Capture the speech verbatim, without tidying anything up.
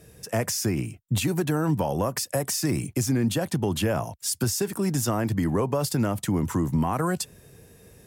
X C. Juvederm Volux X C is an injectable gel specifically designed to be robust enough to improve moderate